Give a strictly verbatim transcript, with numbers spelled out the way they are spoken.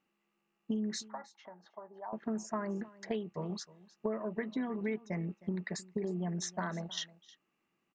The instructions for the Alphonsine tables were originally written in Castilian Spanish.